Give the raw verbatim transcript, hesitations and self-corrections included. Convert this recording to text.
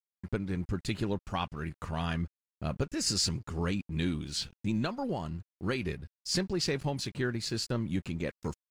in particular property crime. Uh, but this is some great news. The number one rated SimpliSafe home security system you can get for